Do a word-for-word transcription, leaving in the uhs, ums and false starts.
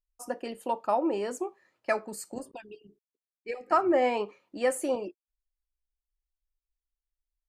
daquele flocal mesmo, que é o cuscuz para mim. Eu também. E assim,